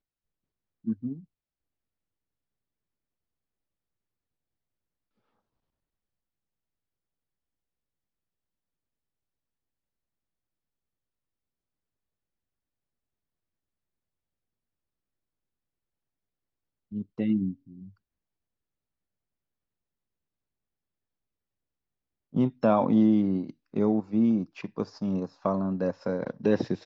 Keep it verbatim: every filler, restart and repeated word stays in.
Uhum. Entendi. Então, e eu vi, tipo assim, eles falando dessa, dessa